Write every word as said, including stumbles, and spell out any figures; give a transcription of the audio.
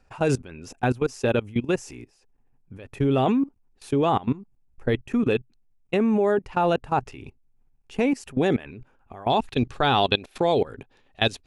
husbands, as was said of Ulysses, vetulam suam praetulit immortalitati. Chaste women are often proud and froward, as